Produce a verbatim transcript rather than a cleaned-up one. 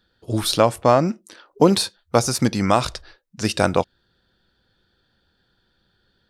Berufslaufbahn und was es mit ihm macht, sich dann doch